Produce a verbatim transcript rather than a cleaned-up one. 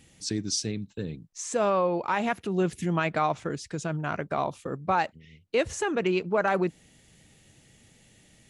say the same thing. So I have to live through my golfers because I'm not a golfer. But mm-hmm. if somebody, what I would